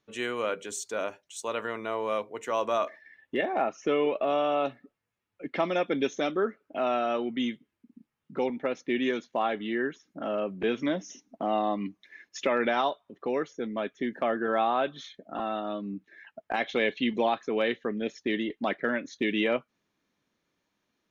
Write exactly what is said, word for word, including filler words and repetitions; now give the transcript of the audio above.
you uh, just uh, just let everyone know uh, what you're all about. Yeah, so uh, coming up in December uh, will be Golden Press Studios five years of business. Um, started out, of course, in my two-car garage, um, actually a few blocks away from this studio, my current studio.